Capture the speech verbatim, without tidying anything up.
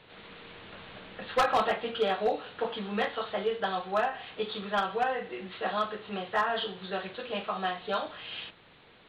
soit contacter Pierrot pour qu'il vous mette sur sa liste d'envoi et qu'il vous envoie différents petits messages où vous aurez toute l'information.